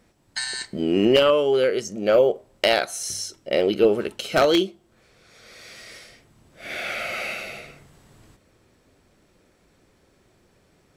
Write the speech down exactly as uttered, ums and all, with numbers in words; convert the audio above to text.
No, there is no S. And we go over to Kelly.